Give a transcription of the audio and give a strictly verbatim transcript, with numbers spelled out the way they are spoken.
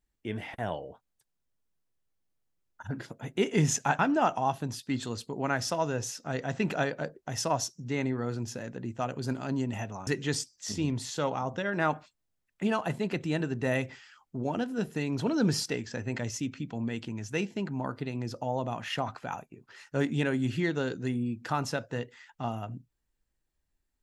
in hell. It is. I, I'm not often speechless, but when I saw this, I, I think I, I I saw Danny Rosen say that he thought it was an Onion headline. It just seems so out there. Now, you know, I think at the end of the day, one of the things, one of the mistakes I think I see people making is they think marketing is all about shock value. Uh, you know, you hear the the concept that um,